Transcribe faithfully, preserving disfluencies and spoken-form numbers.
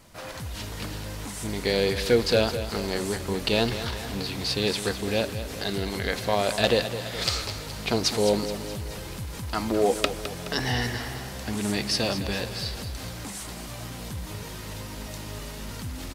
I'm going to go filter, and I'm going to go ripple again, and as you can see it's rippled it, and then I'm going to go file, edit, transform, and warp, and then I'm going to make certain bits